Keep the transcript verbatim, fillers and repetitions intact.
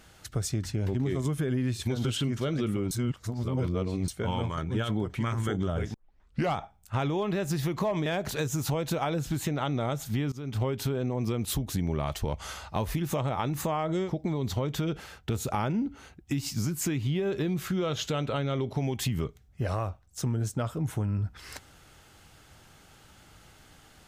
Was passiert hier? Okay. Hier muss noch so viel erledigt werden. Ich muss bestimmt Bremse lösen. Oh Mann, ja gut, machen wir gleich. Ja, hallo und herzlich willkommen. Merkt, es ist heute alles ein bisschen anders. Wir sind heute in unserem Zugsimulator. Auf vielfache Anfrage gucken wir uns heute das an. Ich sitze hier im Führerstand einer Lokomotive. Ja, zumindest nachempfunden.